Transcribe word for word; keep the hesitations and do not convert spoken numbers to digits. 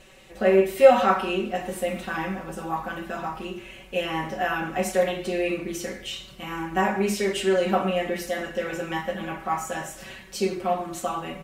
Played field hockey at the same time. I was a walk-on to field hockey, and um, I started doing research. And that research really helped me understand that there was a method and a process to problem solving.